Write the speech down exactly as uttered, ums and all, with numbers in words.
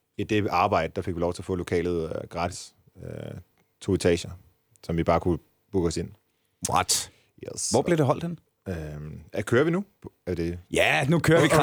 i det arbejde, der fik vi lov til at få lokalet uh, gratis. Uh, to etager, som vi bare kunne booke os ind. What? Yes. Hvor blev det holdt hen? Uh, kører vi nu? Er det... Ja, nu kører vi.